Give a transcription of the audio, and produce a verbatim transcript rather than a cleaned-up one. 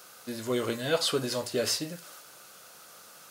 des voies urinaires, soit des antiacides.